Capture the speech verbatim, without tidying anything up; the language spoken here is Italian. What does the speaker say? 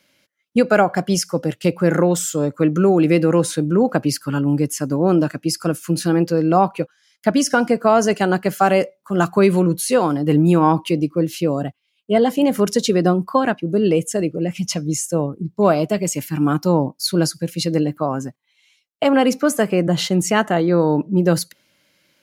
Io però capisco perché quel rosso e quel blu, li vedo rosso e blu, capisco la lunghezza d'onda, capisco il funzionamento dell'occhio, capisco anche cose che hanno a che fare con la coevoluzione del mio occhio e di quel fiore, e alla fine forse ci vedo ancora più bellezza di quella che ci ha visto il poeta che si è fermato sulla superficie delle cose. È una risposta che da scienziata io mi do spesso.